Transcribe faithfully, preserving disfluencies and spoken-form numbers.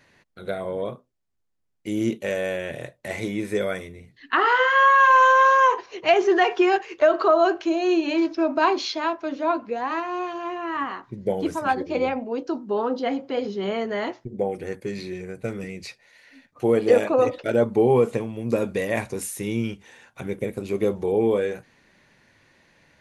H O I R I Z O N. Ah! Esse daqui eu, eu coloquei ele pra eu baixar, pra eu jogar. Que bom Que esse falaram que ele é jogo. muito bom de R P G, né? Que bom de R P G, exatamente. Pô, ele Eu é, a coloquei. história é boa, tem um mundo aberto, assim, a mecânica do jogo é boa. é-